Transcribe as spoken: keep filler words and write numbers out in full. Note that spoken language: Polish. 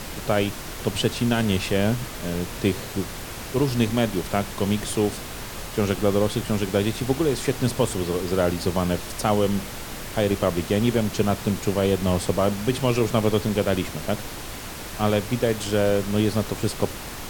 tutaj to przecinanie się tych różnych mediów, tak, komiksów, książek dla dorosłych, książek dla dzieci, w ogóle jest w świetny sposób zrealizowane w całym High Republic. Ja nie wiem, czy nad tym czuwa jedna osoba, być może już nawet o tym gadaliśmy, tak? Ale widać, że no jest na to wszystko